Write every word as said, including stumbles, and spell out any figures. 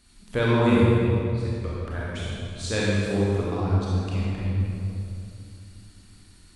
Farewell, said Buck Patterson, setting forth the lives of the campaign.